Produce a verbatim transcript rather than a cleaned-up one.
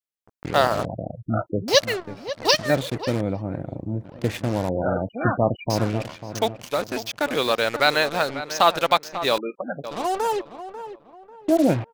Ha. Gerçekten öyle hani ya. Muhteşem arabalar ya. Süper şarjör. Çok güzel ses çıkarıyorlar yani. Ben hani sadire baksın diye alıyordum. Yani.